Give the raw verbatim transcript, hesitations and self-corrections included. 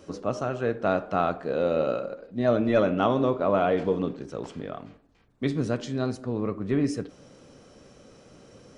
Z pasáže, tak, tak e, nielen nie len navonok, ale aj vo vnútri sa usmievam. My sme začínali spolu v roku deväťdesiat.